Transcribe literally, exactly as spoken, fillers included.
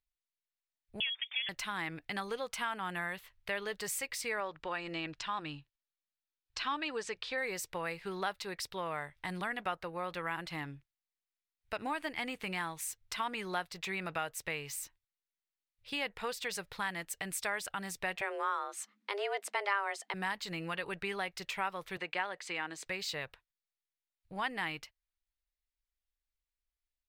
Once upon a time, in a little town on Earth, there lived a six-year-old boy named Tommy. Tommy was a curious boy who loved to explore and learn about the world around him. But more than anything else, Tommy loved to dream about space. He had posters of planets and stars on his bedroom walls, and he would spend hours imagining what it would be like to travel through the galaxy on a spaceship. One night,